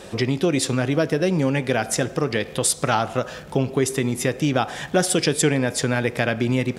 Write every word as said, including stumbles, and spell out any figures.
I genitori sono arrivati ad Agnone grazie al progetto S P R A R. Con questa iniziativa l'Associazione Nazionale Carabinieri